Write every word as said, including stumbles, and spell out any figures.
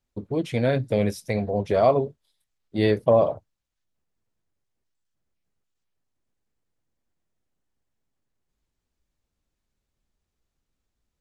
do Putin, né? Então eles têm um bom diálogo. E aí fala,